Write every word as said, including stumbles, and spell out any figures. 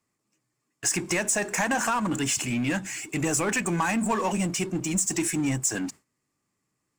Es gibt derzeit keine Rahmenrichtlinie, in der solche gemeinwohlorientierten Dienste definiert sind.